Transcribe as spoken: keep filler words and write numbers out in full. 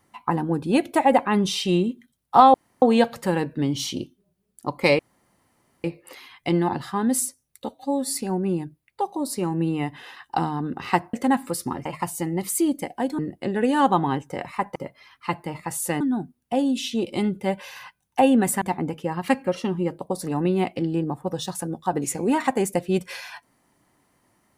على مود يبتعد عن شيء أو يقترب من شيء. أوكي. النوع الخامس طقوس يومية. طقوس يومية حتى التنفس مالته يحسن نفسيته، أيضا الرياضة مالته حتى حتى يحسن أي شيء أنت أي مسافة عندك إياها. فكر شنو هي الطقوس اليومية اللي المفروض الشخص المقابل يسويها حتى يستفيد